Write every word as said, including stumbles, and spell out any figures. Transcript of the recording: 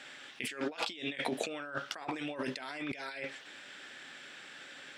If you're lucky in nickel corner, probably more of a dime guy.